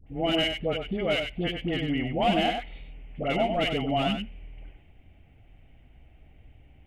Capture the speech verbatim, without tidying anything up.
one x plus two x, this gives me one x, but I won't write the one.